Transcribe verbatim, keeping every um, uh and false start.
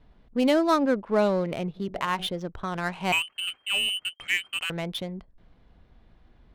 We no longer groan and heap ashes upon our heads, mentioned.